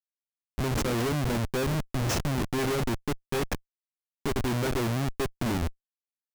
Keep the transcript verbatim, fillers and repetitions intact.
Mais sa jeune vingtaine, il signe déjà des portraits sur des magazines populaires.